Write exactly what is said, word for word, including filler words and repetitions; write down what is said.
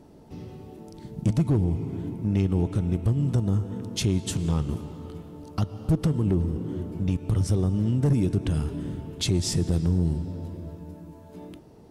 ఇదిగో నేను ఒక నిబంధన చేయుచున్నాను, అద్భుతములు నీ ప్రజలందరి ఎదుట చేసేదను.